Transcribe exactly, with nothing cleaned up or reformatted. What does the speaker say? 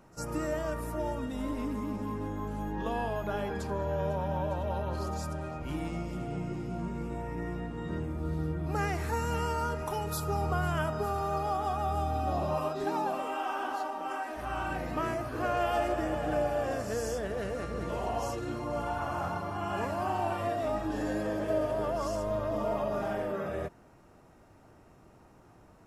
Stay for me, Lord, I trust in you. My help comes from above. Lord, you are my hiding, my hiding place. Lord, you are my hiding place. Lord, I rest.